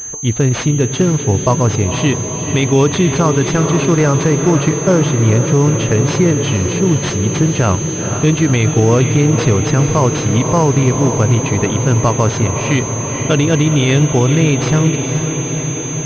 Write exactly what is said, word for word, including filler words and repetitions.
一份新的政府报告显示，美国制造的枪支数量在过去二十年中呈现指数级增长。根据美国烟酒枪炮及爆裂物管理局的一份报告显示，二零二零年国内枪